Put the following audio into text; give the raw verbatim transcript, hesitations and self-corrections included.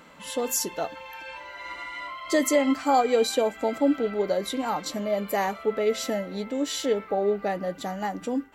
说起的。这件靠右袖缝缝补补的军袄陈列在湖北省宜都市博物馆的展览中，